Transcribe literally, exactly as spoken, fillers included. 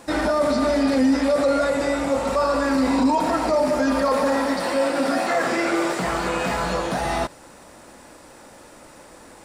Dames en heren, hier aan de leiding op de baan in Rotterdam, de afdeling tweeduizend dertien.